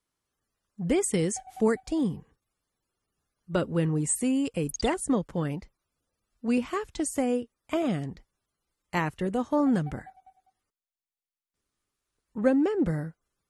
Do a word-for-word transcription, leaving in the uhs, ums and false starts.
This is fourteen. But when we see a decimal point, we have to say and after the whole number. Remember,